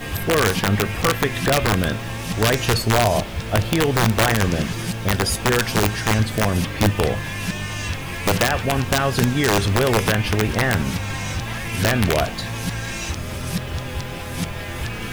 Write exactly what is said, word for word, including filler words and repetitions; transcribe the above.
flourish under perfect government, righteous law, a healed environment, and a spiritually transformed people. But that one thousand years will eventually end. Then what?